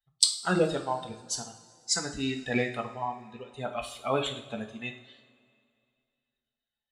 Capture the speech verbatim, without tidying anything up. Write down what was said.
انا دلوقتي أربعة وثلاثين سنه، سنتين ثلاثه اربعه من دلوقتي هبقى في اواخر الثلاثينات.